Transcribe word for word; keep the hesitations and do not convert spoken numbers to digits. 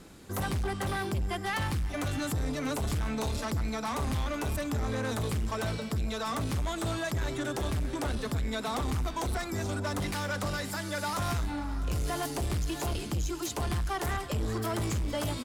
Ikimiz sevgimiz boshlandı o'sha yangadan. Yonimda sen kelaverar o'zim qolardim tingadan. Yomon yo'llagan kirib o'zim tumancha fangadan. Xafa bo'lsang mehridan gitara to'lay sangadan. Ertalab kechgacha idish yuvish bola qara. El xudoyi shunday